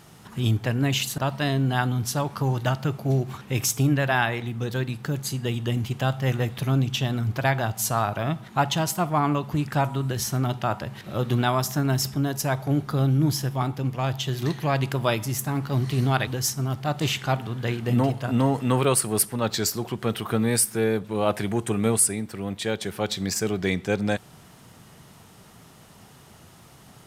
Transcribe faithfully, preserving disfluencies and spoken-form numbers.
Internet și State ne anunțau că odată cu extinderea eliberării cărții de identitate electronice în întreaga țară, aceasta va înlocui cardul de sănătate. Dumneavoastră ne spuneți acum că nu se va întâmpla acest lucru, adică va exista în continuare de sănătate și cardul de identitate. Nu, nu, nu vreau să vă spun acest lucru pentru că nu este atributul meu să intru în ceea ce face Ministerul de Interne.